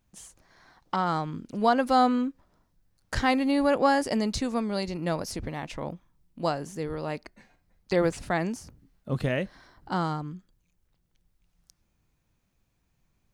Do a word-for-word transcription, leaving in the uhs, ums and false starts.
Um, one of them kind of knew what it was, and then two of them really didn't know what supernatural was. They were like, they're with friends. Okay. Um.